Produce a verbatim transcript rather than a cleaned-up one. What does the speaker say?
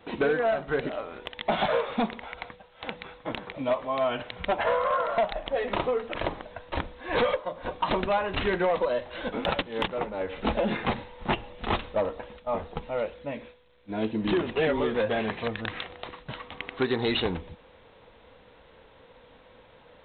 There's epic. Not mine. I'm glad it's your doorway. Here, got a knife. Robert. Oh, alright, thanks. Now you can be Dude, there, move it. Freaking Haitian.